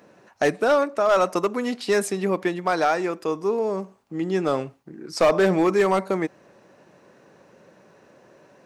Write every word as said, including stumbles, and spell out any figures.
Aí então, então, ela toda bonitinha, assim, de roupinha de malhar, e eu todo meninão. Só a bermuda e uma camisa.